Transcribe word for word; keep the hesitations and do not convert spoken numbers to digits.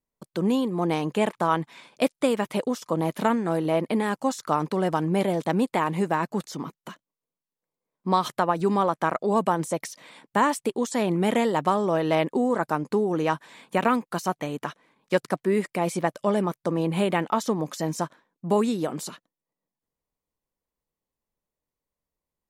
niin moneen kertaan, etteivät he uskoneet rannoilleen enää koskaan tulevan mereltä mitään hyvää kutsumatta. Mahtava jumalatar Uobanseks päästi usein merellä valloilleen uurakan tuulia ja rankkasateita, jotka pyyhkäisivät olemattomiin heidän asumuksensa, bojionsa.